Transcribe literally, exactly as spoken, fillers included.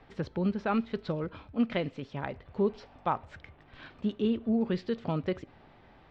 das Bundesamt für Zoll- und Grenzsicherheit, kurz B A Z G. Die E U rüstet Frontex